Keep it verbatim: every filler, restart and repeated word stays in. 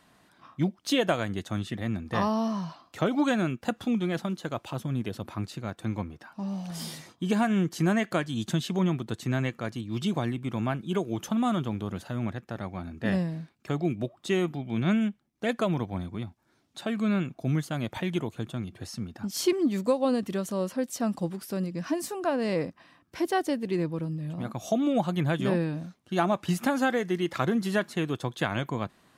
육지에다가 이제 전시를 했는데 아. 결국에는 태풍 등의 선체가 파손이 돼서 방치가 된 겁니다. 아. 이게 한 지난해까지 이천십오 년부터 지난해까지 유지 관리비로만 일억 오천만 원 정도를 사용을 했다라고 하는데 네. 결국 목재 부분은 땔감으로 보내고요. 철근은 고물상에 팔기로 결정이 됐습니다. 십육억 원을 들여서 설치한 거북선이 한순간에 폐자재들이 돼버렸네요. 약간 허무하긴 하죠. 네. 아마 비슷한 사례들이 다른 지자체에도 적지 않을 것 같아요.